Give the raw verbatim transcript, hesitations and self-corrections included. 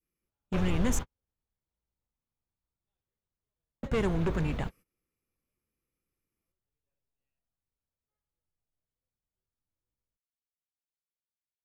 இவனை என்ன பேரை உண்டு பண்ணிட்டான்.